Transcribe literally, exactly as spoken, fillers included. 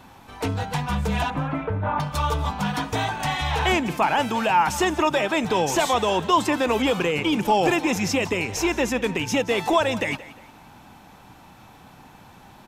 En Farándula, Centro de Eventos, sábado doce de noviembre, info tres uno siete, siete siete siete, cuatro cero.